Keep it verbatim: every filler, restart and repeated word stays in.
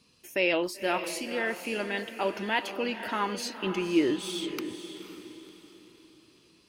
Fails, the auxiliary filament automatically comes into use.